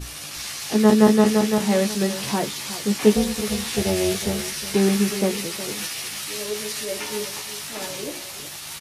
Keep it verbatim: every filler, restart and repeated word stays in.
Another harassment charge was taken into consideration during his sentencing.